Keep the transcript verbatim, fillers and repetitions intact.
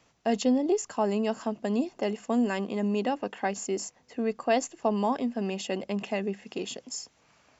A journalist calling your company telephone line in the middle of A crisis to request for more information and clarifications